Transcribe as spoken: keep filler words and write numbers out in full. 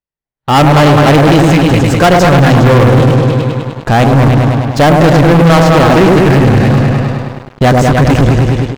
あんまり張り切りすぎて疲れちゃわないように。帰りもちゃんと自分の足で歩いてくれるんだよ。約束できる。